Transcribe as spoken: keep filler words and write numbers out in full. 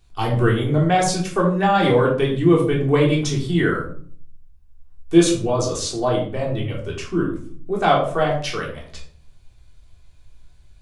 I'm bringing the message from Njord that you have been waiting to hear." This was a slight bending of the truth, without fracturing it.